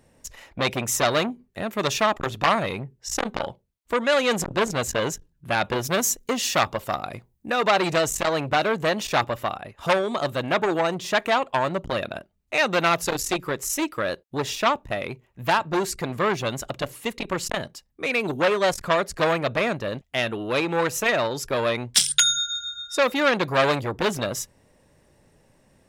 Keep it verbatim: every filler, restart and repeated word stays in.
making selling, and for the shoppers buying, simple. For millions of businesses, that business is Shopify. Nobody does selling better than Shopify, home of the number one checkout on the planet. And the not-so-secret secret, with Shop Pay, that boosts conversions up to fifty percent, meaning way less carts going abandoned and way more sales going... So if you're into growing your business,